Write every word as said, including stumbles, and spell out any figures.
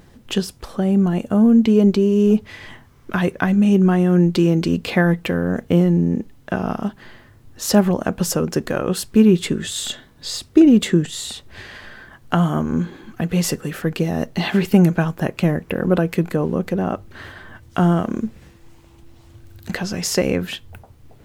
just play my own D and D. I, I made my own D and D character in uh, several episodes ago. Speedy Toos. Speedy Toos. Um, I basically forget everything about that character, but I could go look it up. Um, because I saved